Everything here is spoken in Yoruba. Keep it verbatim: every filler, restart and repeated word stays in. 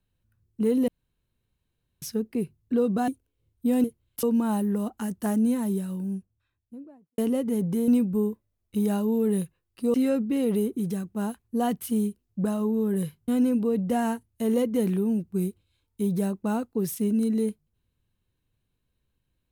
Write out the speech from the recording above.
lélẹ̀ sókè ló bá Yánníbo tí ó máa lọ ata ní àyà òun. Nígbà tí ẹlẹ́dẹ̀ dé níbo ìyàwó rẹ̀ tí ó béèrè Ìjàpá láti gba owó rẹ̀, Yánníbo dá ẹlẹ́dẹ̀ lóhùn pé Ìjàpá kò sí nílé.